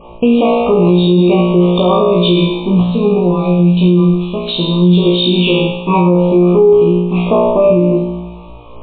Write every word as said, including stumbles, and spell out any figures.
Let's go and get this doggy and still more everything reflection on J C J. I will feel cruelty. I thought waiting.